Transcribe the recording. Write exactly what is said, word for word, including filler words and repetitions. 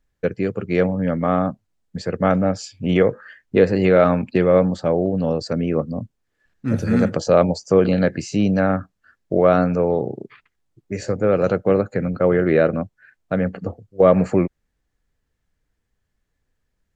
divertido porque íbamos mi mamá, mis hermanas y yo, y a veces llegábamos, llevábamos a uno o dos amigos, ¿no? Entonces la Ujú. pasábamos todo el día en la piscina, jugando, y son de verdad recuerdos que nunca voy a olvidar, ¿no? También pues, jugábamos fútbol